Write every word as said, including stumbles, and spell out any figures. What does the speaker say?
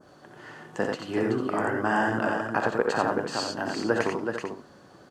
that you are a man of adequate talents and little, little